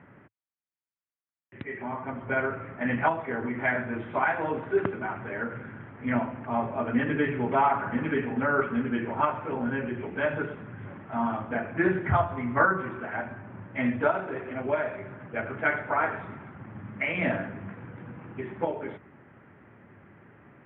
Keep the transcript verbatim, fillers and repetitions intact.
Education outcomes better, and in healthcare, we've had this siloed system out there, you know, of, of an individual doctor, an individual nurse, an individual hospital, an individual dentist, uh, that this company merges that and does it in a way that protects privacy and is focused